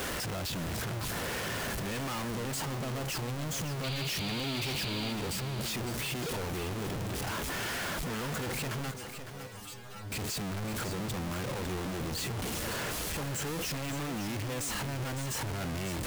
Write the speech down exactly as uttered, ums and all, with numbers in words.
아십니까? 내 마음대로 살다가 죽는 순간에 주님을 위해 죽는 것은 지극히 어려운 일입니다. 물론 그렇게 하나겠지만 그건 정말 어려운 일이죠. 평소에 주님을 위해 살아가는 사람이